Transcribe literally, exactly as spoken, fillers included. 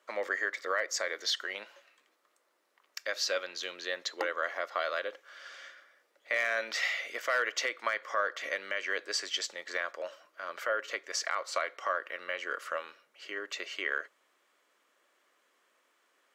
I'm over here to the right side of the screen. F seven zooms in to whatever I have highlighted. And if I were to take my part and measure it, this is just an example. Um, if I were to take this outside part and measure it from here to here,